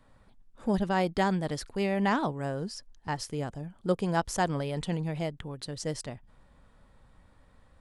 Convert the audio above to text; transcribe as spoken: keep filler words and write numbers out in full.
"What have I done that is queer now, Rose?" asked the other, looking up suddenly and turning her head towards her sister.